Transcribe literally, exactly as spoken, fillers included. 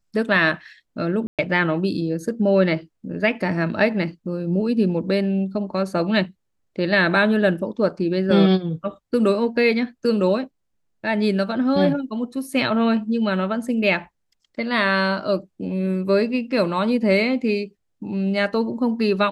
Tức là ờ, lúc đẻ ra nó bị sứt môi này, rách cả hàm ếch này, rồi mũi thì một bên không có sống này. Thế là bao nhiêu lần phẫu thuật thì bây giờ Ừ. nó tương đối ok nhá, tương đối. Và nhìn nó vẫn hơi Ừ. hơi có một chút sẹo thôi nhưng mà nó vẫn xinh đẹp. Thế là ở ừm, với cái kiểu nó như thế thì ừm, nhà tôi cũng không kỳ vọng